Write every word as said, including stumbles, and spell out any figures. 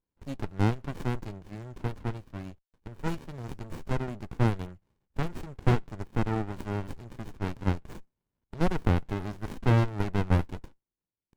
peak of nine percent in June twenty twenty-three, inflation has been steadily declining, thanks in part to the Federal Reserve's interest rate hikes. Another factor is the strong labor market.